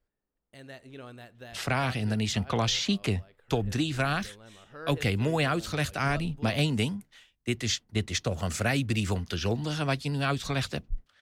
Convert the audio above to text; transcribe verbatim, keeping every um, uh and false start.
Vraag, en dan is een klassieke top drie vraag. Oké, okay, mooi uitgelegd, Adi, maar één ding. Dit is, dit is toch een vrijbrief om te zondigen wat je nu uitgelegd hebt.